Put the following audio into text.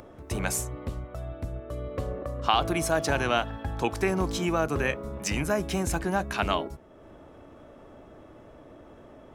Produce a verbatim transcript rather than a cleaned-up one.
っています。ハートリサーチャーでは特定のキーワードで人材検索が可能。